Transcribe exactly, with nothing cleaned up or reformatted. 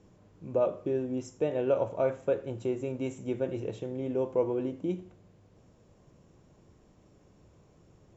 but will we spend a lot of effort in chasing this given its extremely low probability